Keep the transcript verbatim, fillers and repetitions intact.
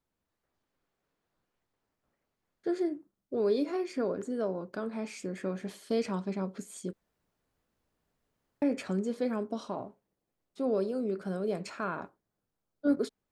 就是我一开始，我记得我刚开始的时候是非常非常不习，但是成绩非常不好，就我英语可能有点差，